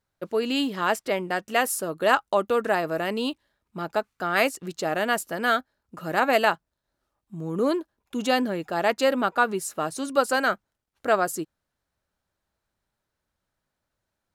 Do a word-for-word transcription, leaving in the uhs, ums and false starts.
पयलीं ह्या स्टँडांतल्या सगळ्या ऑटो ड्रायव्हरांनी म्हाका कांयच विचारनासतना घरा व्हेला, म्हुणून तुज्या न्हयकाराचेर म्हाका विस्वासूच बसना. प्रवासी